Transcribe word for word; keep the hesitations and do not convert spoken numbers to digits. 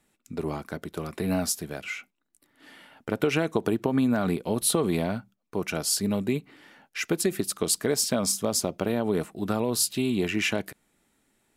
druhá kapitola, trinásty verš. Pretože ako pripomínali otcovia počas synody, špecifickosť kresťanstva sa prejavuje v udalosti Ježiša.